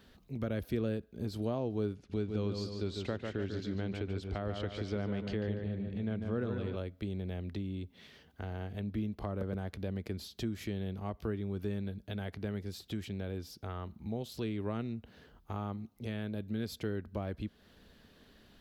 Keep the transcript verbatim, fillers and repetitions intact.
But I feel it as well with, with, with those, those those structures, as you mentioned, those power structures that I might carry in, inadvertently, like being an M D uh, and being part of an academic institution and operating within an, an academic institution that is um, mostly run um, and administered by people